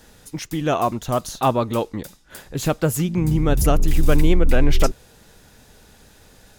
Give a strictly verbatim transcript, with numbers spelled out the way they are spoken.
einen Spieleabend hat. Aber glaub mir, ich hab das Siegen niemals satt, ich übernehme deine Stadt.